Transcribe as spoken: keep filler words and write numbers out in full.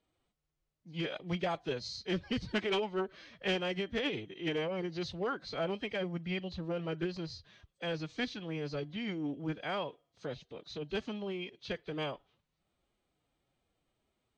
yeah, we got this. And we took it over, and I get paid, you know, and it just works. I don't think I would be able to run my business as efficiently as I do without FreshBooks. So definitely check them out.